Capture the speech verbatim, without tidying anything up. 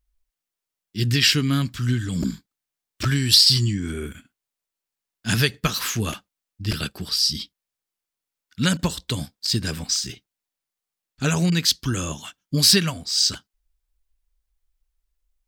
et des chemins plus longs, plus sinueux, avec parfois des raccourcis. L'important, c'est d'avancer. Alors on explore, on s'élance.